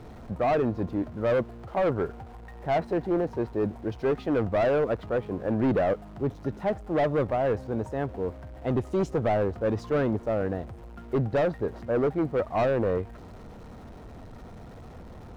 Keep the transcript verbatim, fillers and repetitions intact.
Broad Institute developed Carver, Cas thirteen-assisted restriction of viral expression and readout, which detects the level of virus within a sample and defeats the virus by destroying its R N A. It does this by looking for R N A